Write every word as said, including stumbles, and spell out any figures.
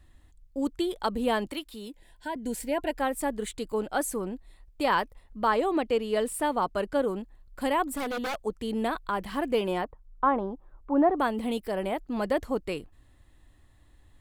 ऊती अभियांत्रिकी हा दुसऱ्या प्रकारचा दृष्टिकोन असून त्यात बायोमटेरियल्सचा वापर करून खराब झालेल्या ऊतींना आधार देण्यात आणि पुनर्बांधणी करण्यात मदत होते.